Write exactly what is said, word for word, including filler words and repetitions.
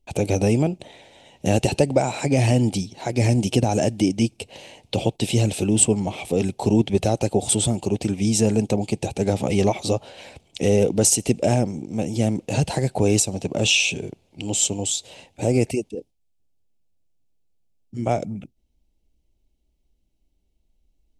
محتاجها دايما. هتحتاج بقى حاجة هاندي، حاجة هاندي كده على قد ايديك، تحط فيها الفلوس والمحف... الكروت بتاعتك، وخصوصا كروت الفيزا اللي انت ممكن تحتاجها في اي لحظة. آه، بس تبقى م- يعني هات حاجة كويسة، ما تبقاش نص نص. حاجة تقدر.